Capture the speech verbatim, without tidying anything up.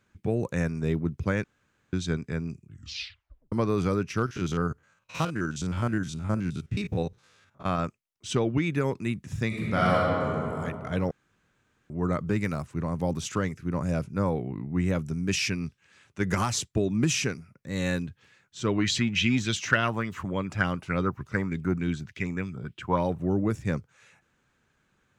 people, and they would plant and and some of those other churches are hundreds and hundreds and hundreds of people. Uh, so we don't need to think about, I, I don't, we're not big enough. We don't have all the strength. We don't have, no, we have the mission, the gospel mission. And so we see Jesus traveling from one town to another, proclaiming the good news of the kingdom. The twelve were with him.